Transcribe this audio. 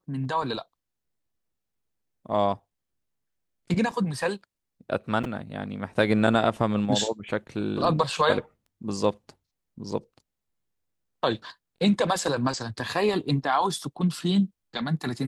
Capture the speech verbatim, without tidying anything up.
من ده ولا لا؟ اه. تيجي ناخد مثال. اتمنى، يعني محتاج ان انا افهم الموضوع مش بشكل اكبر مختلف. شويه. بالظبط. بالظبط. طيب، انت مثلا مثلا تخيل انت عاوز تكون فين كمان ثلاثين